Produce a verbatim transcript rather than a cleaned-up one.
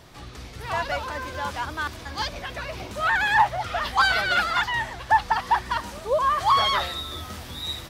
加肥快啲就減啊！我一條腿，哇！哇！哇！